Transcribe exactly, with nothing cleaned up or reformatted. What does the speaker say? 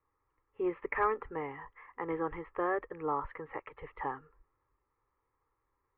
He is the current mayor and is on his third and last consecutive term.